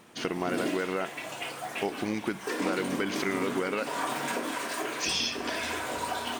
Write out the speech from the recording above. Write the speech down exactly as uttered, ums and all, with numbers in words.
fermare la guerra o comunque dare un bel freno alla guerra.